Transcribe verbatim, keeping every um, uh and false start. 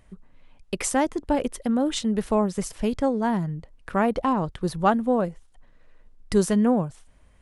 excited by its emotion before this fatal land, cried out with one voice, "To the north!"